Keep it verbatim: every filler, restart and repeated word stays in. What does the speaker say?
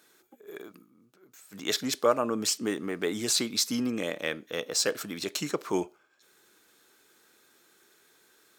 Øh, jeg skal lige spørge dig noget med, med, med, hvad I har set i stigning af, af, af salg, fordi hvis jeg kigger på